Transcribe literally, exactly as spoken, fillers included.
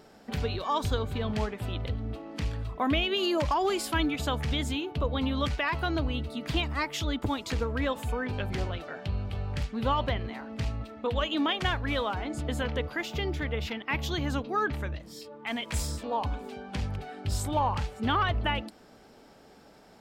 but you also feel more defeated. Or maybe you always find yourself busy, but when you look back on the week, you can't actually point to the real fruit of your labor. We've all been there. But what you might not realize is that the Christian tradition actually has a word for this, and it's sloth. Sloth, not that